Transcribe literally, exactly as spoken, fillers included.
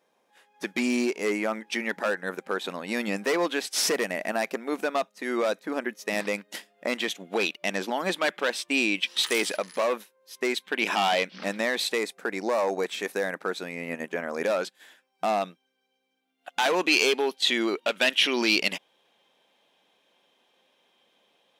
to be a young junior partner of the personal union, they will just sit in it, and I can move them up to uh, two hundred standing and just wait. And as long as my prestige stays above, stays pretty high, and theirs stays pretty low, which if they're in a personal union, it generally does, um, I will be able to eventually inherit